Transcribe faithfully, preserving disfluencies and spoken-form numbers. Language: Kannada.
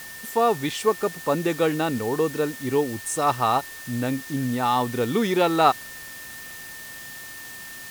ಫಿಫಾ ವಿಶ್ವಕಪ್ ಪಂದ್ಯಗಳ್ನ ನೋಡೋದ್ರಲ್ ಇರೋ ಉತ್ಸಾಹ ನಂಗ್ ಇನ್ಯಾವ್ದ್ರಲ್ಲೂ ಇರಲ್ಲ.